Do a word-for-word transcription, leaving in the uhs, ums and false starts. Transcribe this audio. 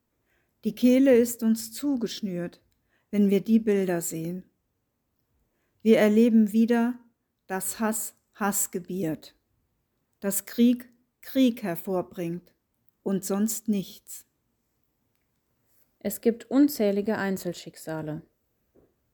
Die Kehle ist uns zugeschnürt, wenn wir die Bilder sehen. Wir erleben wieder, dass Hass Hass gebiert, dass Krieg Krieg hervorbringt und sonst nichts. Es gibt unzählige Einzelschicksale.